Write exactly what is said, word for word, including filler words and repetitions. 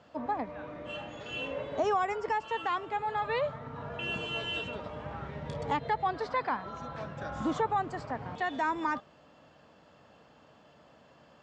এই অরেঞ্জ গাছটার দাম কেমন হবে? একটা পঞ্চাশ টাকা, দুশো পঞ্চাশ টাকা। তার দাম মাত্র